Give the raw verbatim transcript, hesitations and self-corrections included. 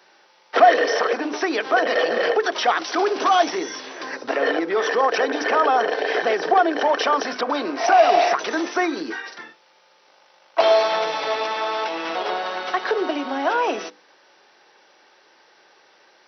Play this hide and see at Burger King with a chance to win prizes. But only if your straw changes colour. There's one in four chances to win, so suck it and see. I couldn't believe my eyes.